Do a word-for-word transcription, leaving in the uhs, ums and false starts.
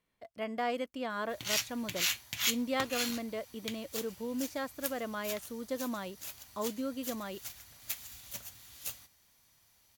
രണ്ടായിരത്തിആറ് വർഷം മുതൽ India government ഇതിനെ ഒരു ഭൂമിശാസ്ത്രപരമായ സൂചകമായി ഔദ്യോഗികമായി